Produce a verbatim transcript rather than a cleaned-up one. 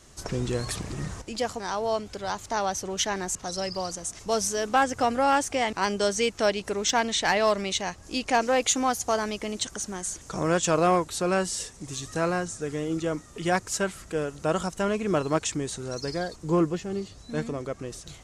اینجا عکس میگیریم. اینجا خب هوا هم رفته و از روشن است، فضای باز است. باز بعض کامرا هست که اندازه تاریک روشنش عیار میشه. این کامرایی که شما استفاده میکنید چه قسم است؟ کامرا چهارده مگاپیکسل است، دیجیتال است. دیگه اینجا یک صرف که در هفته نگیری مردمکش میسازه. دیگه گل بشونیش، دیگه کدام گپ نیست.